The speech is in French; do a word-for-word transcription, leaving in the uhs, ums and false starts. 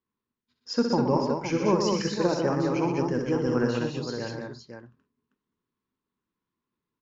Cependant, je vois aussi que cela a permis aux gens d'établir des relations sociales.